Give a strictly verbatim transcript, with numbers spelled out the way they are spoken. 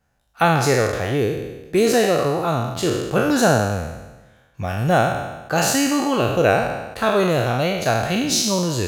आं जेराव थायो बे जायगाखौ आं जोबोद मोजां मोनो, मानोना गासैबो गलाफोरा थाबायनो हानाय जानथायनि सिङावनो जोबो।